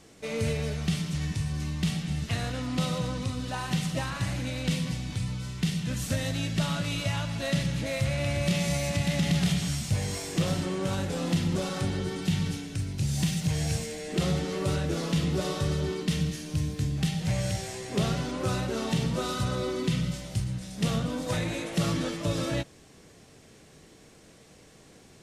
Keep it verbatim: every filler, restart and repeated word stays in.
Animal lives dying. Does anybody out there care? Run, Rhino, run. Run, Rhino, run. Run, Rhino, run. Run away from the bullet.